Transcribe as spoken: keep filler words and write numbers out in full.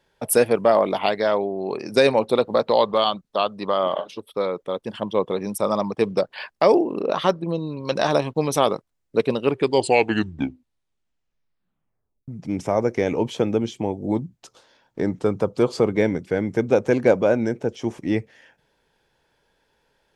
هتسافر بقى ولا حاجه، وزي ما قلت لك بقى تقعد بقى عند- تعدي بقى شوف تلاتين خمسة وتلاتين سنه لما تبدا، او حد من من اهلك يكون مساعدك، لكن غير كده صعب جدا. مساعدك يعني الاوبشن ده مش موجود. انت انت بتخسر جامد، فاهم؟ تبدأ تلجأ بقى ان انت تشوف ايه.